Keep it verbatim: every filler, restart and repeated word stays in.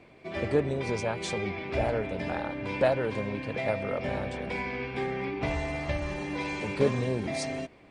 The good news is actually better than that, better than we could ever imagine. The good news